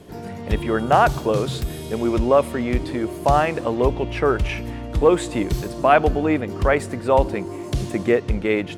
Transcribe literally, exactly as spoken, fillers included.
And if you are not close, then we would love for you to find a local church close to you that's Bible-believing, Christ-exalting, and to get engaged